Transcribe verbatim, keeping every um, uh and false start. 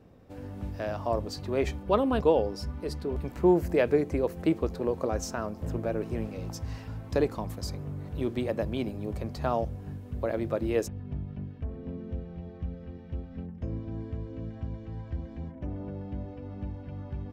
a horrible situation. One of my goals is to improve the ability of people to localize sound through better hearing aids. Teleconferencing. You'll be at that meeting, you can tell where everybody is.